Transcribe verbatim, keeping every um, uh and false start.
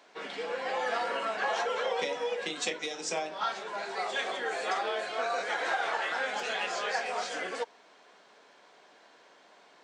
Okay, can you check the other side? Check your side.